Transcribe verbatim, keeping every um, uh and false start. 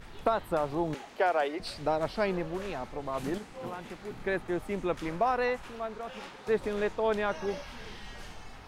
Stați să ajung chiar aici, dar așa e nebunia probabil. La început cred că e o simplă plimbare, când m-am întrebat să treci în Letonia cu